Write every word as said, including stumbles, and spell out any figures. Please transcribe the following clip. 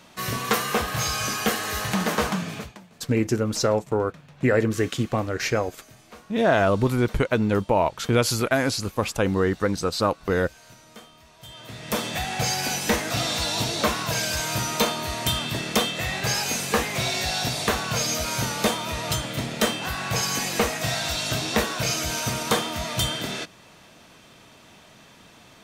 It's made to themselves for the items they keep on their shelf. Yeah, what do they put in their box? Because this is, I think this is the first time where he brings this up, where...